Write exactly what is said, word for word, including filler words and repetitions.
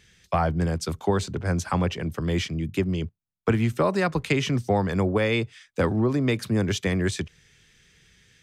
five minutes. Of course, it depends how much information you give me. But if you fill out the application form in a way that really makes me understand your situation,